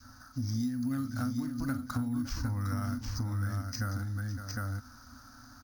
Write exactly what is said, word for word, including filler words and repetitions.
Yeah, well, uh, we put a code for uh, for make uh, make. Uh,